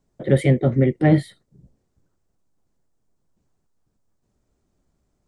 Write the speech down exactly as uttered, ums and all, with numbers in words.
cuatrocientos mil pesos.